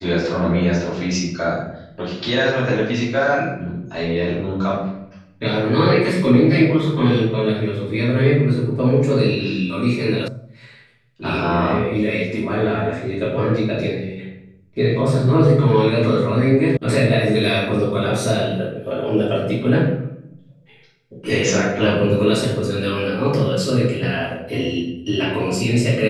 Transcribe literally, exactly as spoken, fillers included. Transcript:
de astronomía, astrofísica, lo que quieras meterle física, ahí hay algún campo. Claro, ¿no? Ahorita se conecta incluso con, con la filosofía también, porque se ocupa mucho del origen de las... Y, Ajá, eh, y la, este, igual la, la física cuántica tiene, tiene cosas, ¿no? Así como el gato de Schrödinger, o sea, la, es de la, cuando colapsa la- una partícula, eh, la, exacto. cuando colapsa la fusión de onda, ¿no? Todo eso de que la, el, la conciencia crea